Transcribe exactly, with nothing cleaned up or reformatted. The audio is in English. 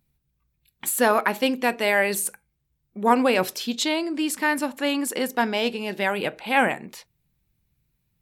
So I think that there is one way of teaching these kinds of things is by making it very apparent.